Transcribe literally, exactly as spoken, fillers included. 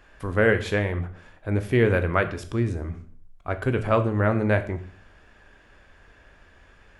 For very shame, and the fear that it might displease him, I could have held him round the neck and